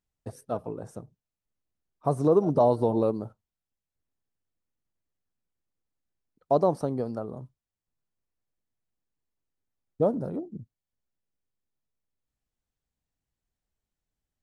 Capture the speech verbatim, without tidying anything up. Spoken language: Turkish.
Estağfurullah, estağfurullah. Hazırladın mı daha zorlarını? Adam sen gönder lan. Gönder, gönder.